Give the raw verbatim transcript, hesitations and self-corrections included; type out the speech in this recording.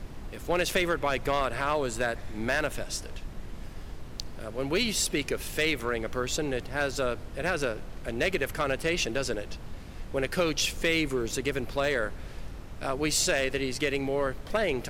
If one is favored by God, how is that manifested? Uh, when we speak of favoring a person, it has a it has a, a negative connotation, doesn't it? When a coach favors a given player, uh, we say that he's getting more playing time.